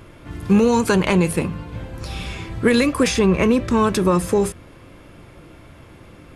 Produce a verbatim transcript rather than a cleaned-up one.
More than anything, relinquishing any part of our forefathers